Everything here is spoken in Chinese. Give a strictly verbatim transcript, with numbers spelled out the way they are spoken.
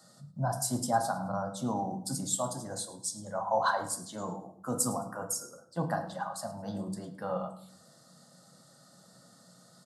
那些家长呢就自己刷自己的手机，然后孩子就各自玩各自的，就感觉好像没有这个